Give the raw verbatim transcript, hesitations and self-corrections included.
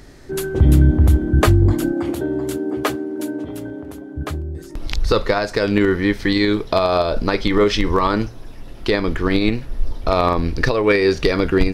What's up, guys? Got a new review for you. Uh, Nike Roshe Run Gamma Green. Um, the colorway is Gamma Green.